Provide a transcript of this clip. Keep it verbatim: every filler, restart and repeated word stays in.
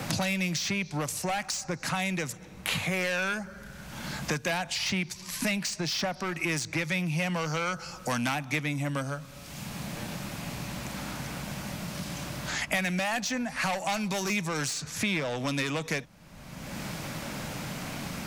plaining sheep reflects the kind of care that that sheep thinks the shepherd is giving him or her, or not giving him or her. And imagine how unbelievers feel when they look at